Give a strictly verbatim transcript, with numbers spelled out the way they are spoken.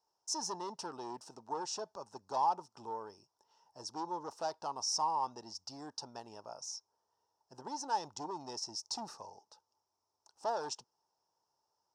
This is an interlude for the worship of the God of glory, as we will reflect on a psalm that is dear to many of us. And the reason I am doing this is twofold. First,